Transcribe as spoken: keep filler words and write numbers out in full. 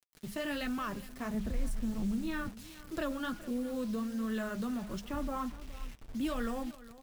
Ferele mari care trăiesc în România, împreună cu domnul Domo Coșcioaba, biolog